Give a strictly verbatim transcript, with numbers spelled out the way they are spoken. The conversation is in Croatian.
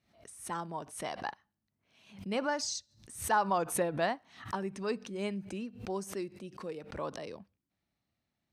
samo od sebe. Ne baš samo od sebe, ali tvoji klijenti postaju ti koji je prodaju.